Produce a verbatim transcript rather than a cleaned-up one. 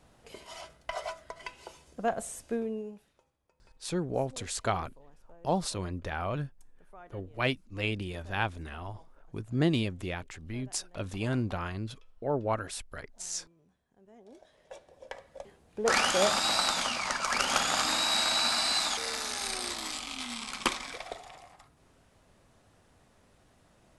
About a spoon. Sir Walter Scott also endowed the White Lady of Avenel with many of the attributes of the undines or water sprites. Um, and then blitz it.